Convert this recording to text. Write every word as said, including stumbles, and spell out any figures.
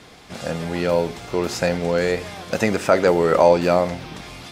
and we all go the same way. I think the fact that we're all young